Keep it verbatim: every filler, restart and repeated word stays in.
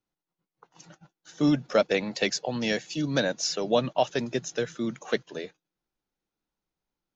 Food prepping takes only a few minutes so one often gets their food quickly.